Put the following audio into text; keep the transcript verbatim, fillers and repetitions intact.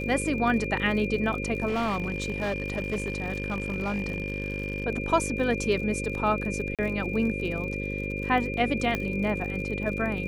Leslie wondered that Annie did not take alarm when she heard that her visitor had come from London, but the possibility of Mister Parker's appearing at Wingfield had evidently never entered her brain.